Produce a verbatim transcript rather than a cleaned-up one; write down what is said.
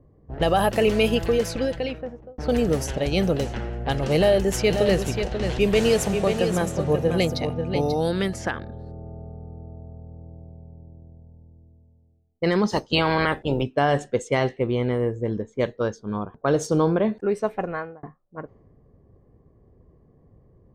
La Baja Cali, México y el sur de Califas, Estados Unidos, trayéndoles la novela del desierto lésbico. Bienvenidos a un podcast más de Borderlencha. Comenzamos. Tenemos aquí a una invitada especial que viene desde el desierto de Sonora. ¿Cuál es su nombre? Luisa Fernanda Martínez.